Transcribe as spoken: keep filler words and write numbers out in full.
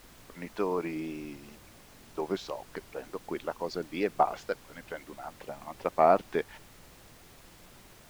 fornitori dove so che prendo quella cosa lì e basta, e poi ne prendo un'altra, un'altra parte.